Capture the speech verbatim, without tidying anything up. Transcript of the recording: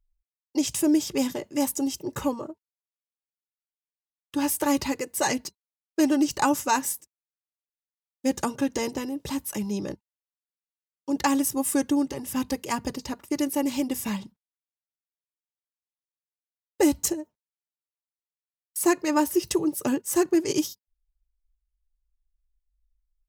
Nicht für mich wäre, wärst du nicht im Kummer. Du hast drei Tage Zeit. Wenn du nicht aufwachst, wird Onkel Dan deinen Platz einnehmen. Und alles, wofür du und dein Vater gearbeitet habt, wird in seine Hände fallen. Bitte, sag mir, was ich tun soll. Sag mir, wie ich...